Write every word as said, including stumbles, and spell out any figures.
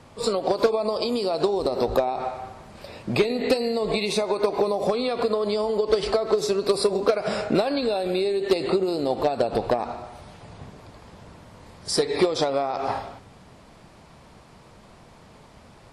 その言葉の意味がどうだとか、原点のギリシャ語とこの翻訳の日本語と比較するとそこから何が見えてくるのかだとか、説教者が